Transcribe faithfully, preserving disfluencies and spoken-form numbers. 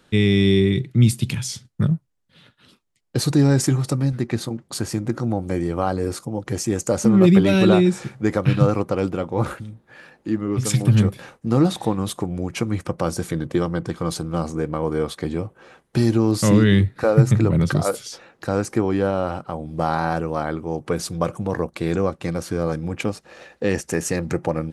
eh, místicas, ¿no? Eso te iba a decir justamente que son, se sienten como medievales, como que si estás en una película Medievales, de camino a derrotar al dragón. Y me gustan mucho. exactamente. No los conozco mucho, mis papás definitivamente conocen más de Mago de Oz que yo, pero sí, Uy, cada vez que lo, buenos cada, gustos. cada vez que voy a, a un bar o algo, pues un bar como rockero, aquí en la ciudad hay muchos, este, siempre ponen